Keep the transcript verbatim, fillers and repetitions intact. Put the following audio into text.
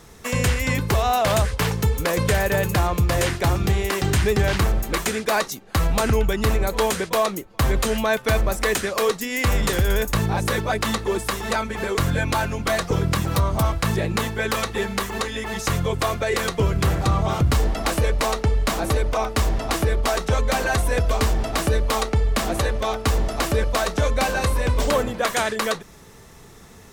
Manu benyini nga kombe bomi me kuma fe basket oji yeah ase pa ki ko si ambi be ule manu be oji aha jeni pelo de mi wili ki shiko famba ye boni aha ase pa ase pa ase pa jogala ase pa ase pa ase pa ase pa jogala ase pa boni dakari nga